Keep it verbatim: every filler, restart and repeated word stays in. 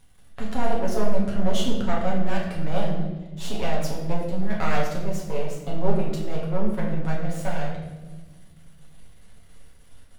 I thought it was only permission, Papa, not command, she answered, lifting her eyes to his face and moving to make room for him by her side.